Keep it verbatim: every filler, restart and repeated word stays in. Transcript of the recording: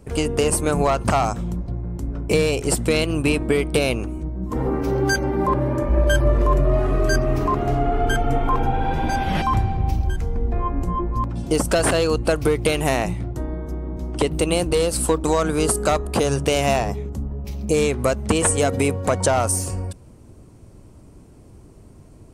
किस देश में हुआ था? A Spain, B Britain. इसका सही उत्तर ब्रिटेन है। कितने देश फुटबॉल विश्व कप खेलते हैं? ए बत्तीस या बी पचास।